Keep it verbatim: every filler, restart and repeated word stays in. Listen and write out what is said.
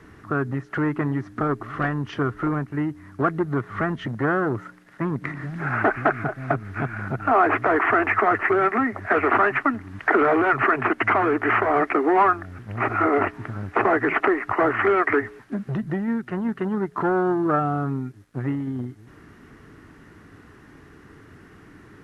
uh, district and you spoke French uh, fluently. What did the French girls think? Oh, I spoke French quite fluently as a Frenchman, because I learned French at college before I went to Warren, uh, so I could speak quite fluently. Do, do you can you can you recall um, the